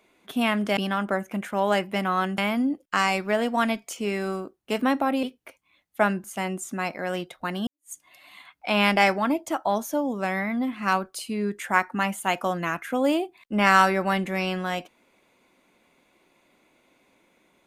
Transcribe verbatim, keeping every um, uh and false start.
Camden being on birth control. I've been on it. I really wanted to give my body a break from since my early twenties. And I wanted to also learn how to track my cycle naturally. Now you're wondering, like,